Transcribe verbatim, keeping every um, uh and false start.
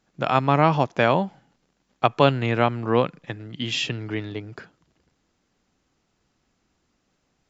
The Amara Hotel, Upper Neram Road and Yishun Green Link.